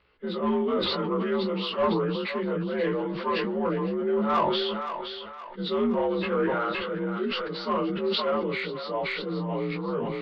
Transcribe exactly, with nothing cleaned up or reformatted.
His own listen reveals the discoveries that she had made on the first morning in the new house. His involuntary act had induced the son to establish himself in the mother's room.